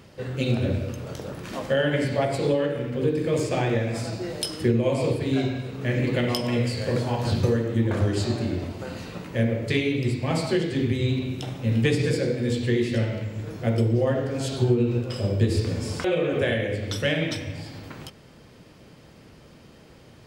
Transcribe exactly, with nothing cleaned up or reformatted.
in England. Earned his Bachelor in Political Science, Philosophy, and Economics from Oxford University, and obtained his Master's degree in Business Administration at the Wharton School of Business. Hello, retirees and friends.